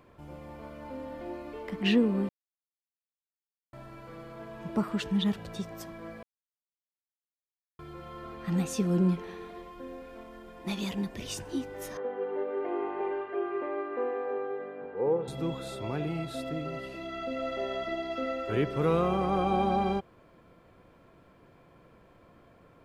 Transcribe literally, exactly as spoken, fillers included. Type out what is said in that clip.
как живой. Он похож на жар-птицу. Она сегодня, наверное, приснится. Воздух смолистый, приправ.